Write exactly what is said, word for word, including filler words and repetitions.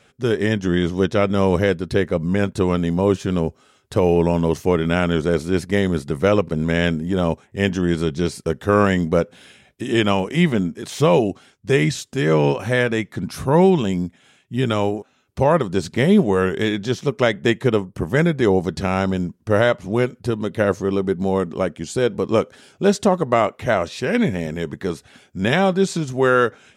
the injuries, which I know had to take a mental and emotional toll on those 49ers as this game is developing, man. You know, injuries are just occurring. But, you know, even so, they still had a controlling, you know, part of this game where it just looked like they could have prevented the overtime and perhaps went to McCaffrey a little bit more, like you said. But look, let's talk about Kyle Shanahan here, because now this is where